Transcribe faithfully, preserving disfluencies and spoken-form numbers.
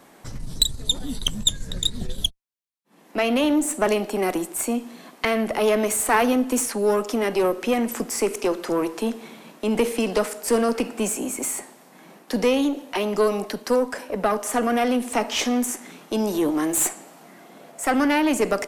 My name's Valentina Rizzi, and I am a scientist working at the European Food Safety Authority in the field of zoonotic diseases. Today, I'm going to talk about Salmonella infections in humans. Salmonella is a bacteria